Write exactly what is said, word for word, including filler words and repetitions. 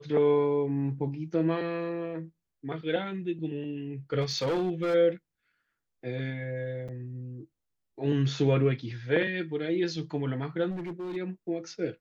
otro un poquito más, más grande, como un crossover, eh, un Subaru X V, por ahí, eso es como lo más grande que podríamos como acceder.